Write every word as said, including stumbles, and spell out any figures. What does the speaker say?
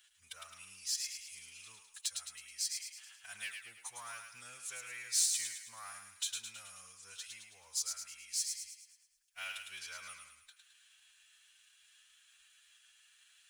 and uneasy, who looked uneasy, and it required no very astute mind to know that he was uneasy, out of his element.